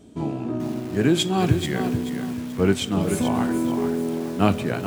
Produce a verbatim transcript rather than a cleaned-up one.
It is not here, but it's not far. Not yet.